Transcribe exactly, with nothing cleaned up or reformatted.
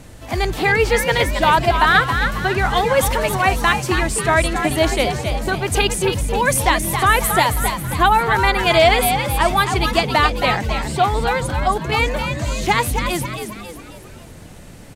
And then Carrie's just gonna jog it back, but you're always coming right back to your starting position. So if it takes you four steps, five steps, however many it is, I want you to get back there. Shoulders open, chest is